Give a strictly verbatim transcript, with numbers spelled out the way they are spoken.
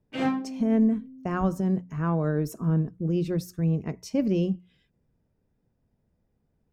ten thousand hours on leisure screen activity